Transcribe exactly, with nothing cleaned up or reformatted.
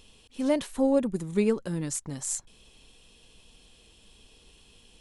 He leant forward with real earnestness.